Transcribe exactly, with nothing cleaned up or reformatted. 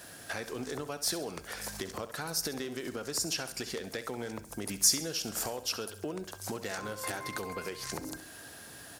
und Innovation, dem Podcast, in dem wir über wissenschaftliche Entdeckungen, medizinischen Fortschritt und moderne Fertigung berichten.